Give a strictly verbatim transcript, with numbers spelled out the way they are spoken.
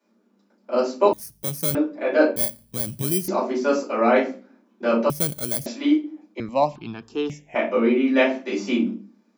A spokesperson added that when police officers arrived, the person allegedly involved in the case had already left the scene.